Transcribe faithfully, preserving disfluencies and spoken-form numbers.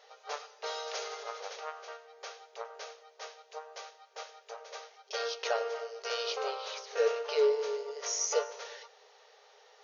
Ich kann dich nicht vergessen.